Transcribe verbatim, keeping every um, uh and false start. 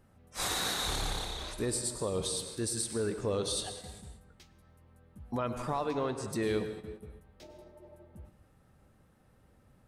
This is close. This is really close. What I'm probably going to do